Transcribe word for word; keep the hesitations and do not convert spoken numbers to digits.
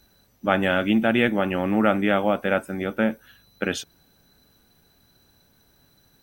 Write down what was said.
Baina agintariek baino onura handiagoa ateratzen diote presei.